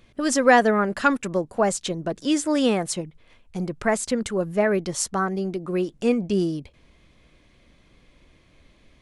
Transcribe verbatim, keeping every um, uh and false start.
It was a rather uncomfortable question, but easily answered, and depressed him to a very desponding degree indeed.